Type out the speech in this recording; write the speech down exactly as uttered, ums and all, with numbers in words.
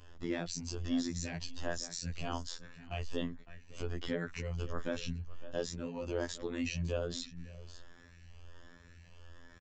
The absence of these exact tasks accounts, I think, for the character of the profession, as no other explanation does.